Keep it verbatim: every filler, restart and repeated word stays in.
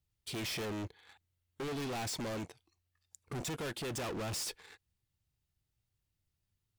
vacation early last month. We took our kids out west